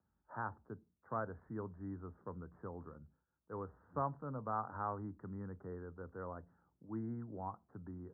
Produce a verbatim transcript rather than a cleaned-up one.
have to try to shield Jesus from the children. There was something about how he communicated that they're like, we want to be